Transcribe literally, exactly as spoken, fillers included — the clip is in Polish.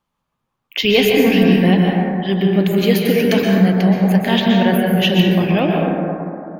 Czy jest możliwe, żeby po dwudziestu rzutach monetą za każdym razem wyszedł orzeł?